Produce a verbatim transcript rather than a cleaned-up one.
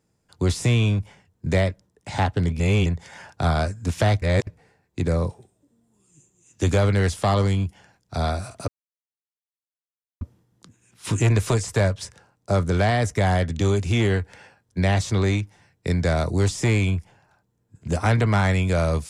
We're seeing that happen again. Uh, the fact that, you know, the governor is following uh, in the footsteps of the last guy to do it here nationally. And uh, we're seeing the undermining of